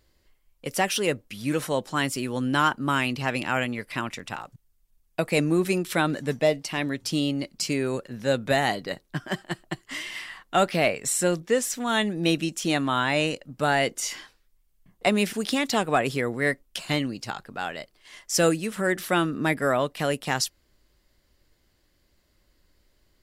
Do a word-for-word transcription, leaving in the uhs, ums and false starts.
It's actually a beautiful appliance that you will not mind having out on your countertop. Okay, moving from the bedtime routine to the bed. Okay, so this one may be T M I, but I mean, if we can't talk about it here, where can we talk about it? So you've heard from my girl, Kelly Casper.